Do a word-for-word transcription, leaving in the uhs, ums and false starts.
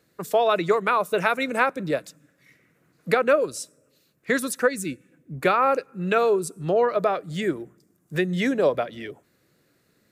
fall out of your mouth that haven't even happened yet. God knows. Here's what's crazy. God knows more about you than you know about you.